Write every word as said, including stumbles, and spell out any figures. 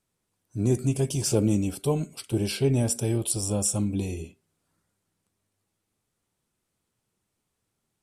Нет никаких сомнений в том, что решение остается за Ассамблеей.